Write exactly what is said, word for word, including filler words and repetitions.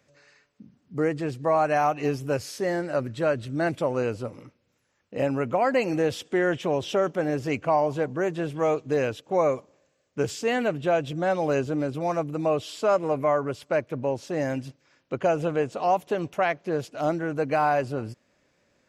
Bridges brought out is the sin of judgmentalism. And regarding this spiritual serpent, as he calls it, Bridges wrote this, quote, "The sin of judgmentalism is one of the most subtle of our respectable sins because of its often practiced under the guise of